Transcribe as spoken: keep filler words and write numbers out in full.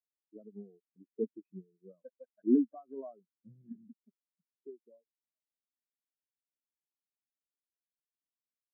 You got them all. And it's still pushing you as well. Leave Buzz alone. Cheers, guys.